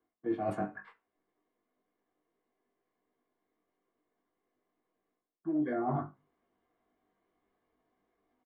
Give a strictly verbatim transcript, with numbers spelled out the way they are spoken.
非常惨。不良。